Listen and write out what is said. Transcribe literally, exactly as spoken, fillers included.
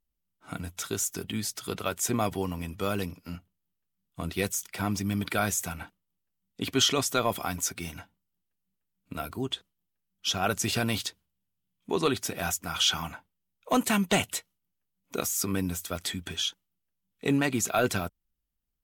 Eine triste, düstere Dreizimmerwohnung in Burlington. Und jetzt kam sie mir mit Geistern. Ich beschloss, darauf einzugehen. Na gut, schadet sicher nicht. Wo soll ich zuerst nachschauen? Unterm Bett. Das zumindest war typisch. In Maggies Alter